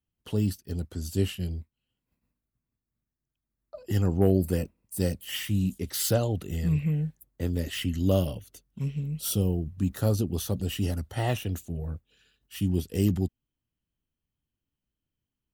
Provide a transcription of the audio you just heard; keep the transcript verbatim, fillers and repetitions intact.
placed in a position, in a role that that she excelled in mm-hmm. and that she loved. Mm-hmm. So because it was something she had a passion for, she was able